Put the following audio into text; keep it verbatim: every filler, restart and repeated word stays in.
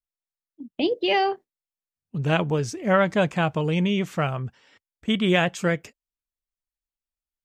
Thank you. That was Erica Capolini from Pediatric